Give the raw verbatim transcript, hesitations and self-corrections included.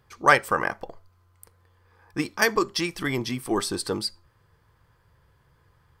right from Apple. The iBook G three and G four systems